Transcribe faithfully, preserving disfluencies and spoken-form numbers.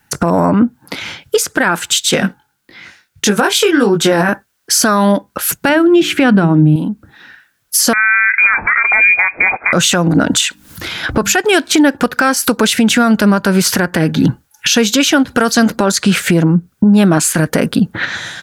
połom i sprawdźcie, czy wasi ludzie są w pełni świadomi, co osiągnąć. Poprzedni odcinek podcastu poświęciłam tematowi strategii. sześćdziesiąt procent polskich firm nie ma strategii.